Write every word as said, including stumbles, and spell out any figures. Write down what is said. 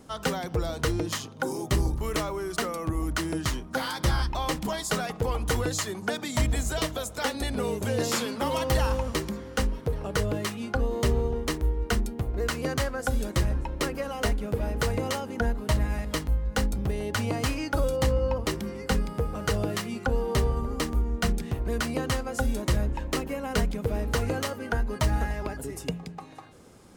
Act like bloodation. Go, go. Put our waist on rotation. Gaga. On points like punctuation. Baby, you deserve a standing ovation. No matter. Although I go. Baby, I never see your type. My girl, I like your vibe. For your loving, I go die. Baby, I go. Although I go. Baby, I never see your type. My girl, I like your vibe. For your loving, I go die. What's it?